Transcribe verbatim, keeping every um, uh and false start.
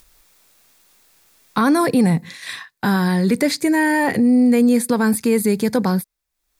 Ano i ne. Litevština není slovanský jazyk, je to baltský.